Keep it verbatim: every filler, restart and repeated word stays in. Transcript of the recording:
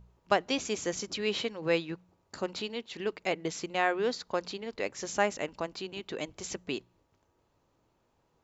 But this is a situation where you continue to look at the scenarios, continue to exercise, and continue to anticipate.